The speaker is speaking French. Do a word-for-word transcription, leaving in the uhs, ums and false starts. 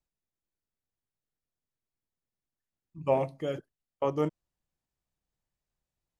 Donc, euh, tu vas donner